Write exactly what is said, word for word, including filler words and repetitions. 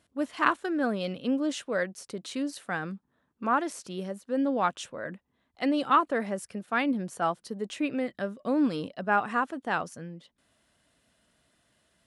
With half a million English words to choose from, modesty has been the watchword, and the author has confined himself to the treatment of only about half a thousand.